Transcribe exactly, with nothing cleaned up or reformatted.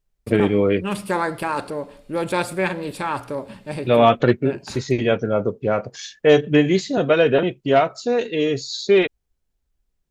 per di No, lui. non scavalcato, l'ho già sverniciato, Lo ecco. ha tripl- Eh, sì, sì, gli altri l'ha doppiato. È bellissima, bella idea, mi piace. E se